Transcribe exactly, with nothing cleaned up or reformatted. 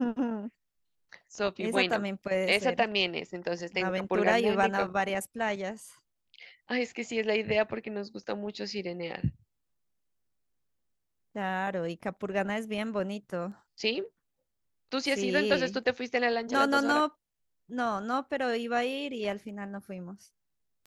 Sofi, Esa bueno, también puede esa ser también es. Entonces una tengo aventura y van a Pulgarcéutico. varias playas. Ay, es que sí es la idea porque nos gusta mucho sirenear. Claro, y Capurganá es bien bonito. ¿Sí? ¿Tú sí has ido? Entonces tú Sí. te fuiste en la lancha No, las no, dos horas. no, no, no, pero iba a ir y al final no fuimos.